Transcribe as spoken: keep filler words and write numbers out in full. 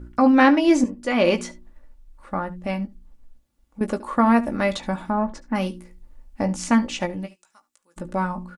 "Oh, Mammy isn't dead," cried Ben, with a cry that made her heart ache and Sancho leap up with a bark.